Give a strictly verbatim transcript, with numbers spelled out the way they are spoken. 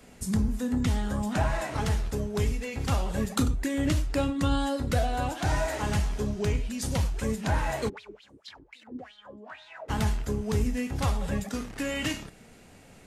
Moving now, hey. I like the way they call it Kukuruka Malda. Hey. I like the way he's walking. Hey. I like the way they call it Kukuruka.